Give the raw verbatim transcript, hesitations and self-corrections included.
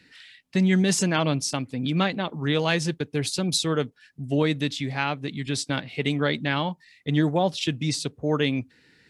then you're missing out on something. You might not realize it, but there's some sort of void that you have that you're just not hitting right now. And your wealth should be supporting